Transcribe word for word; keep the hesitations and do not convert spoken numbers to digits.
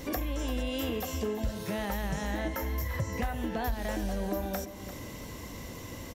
Ritunggat gambaran wong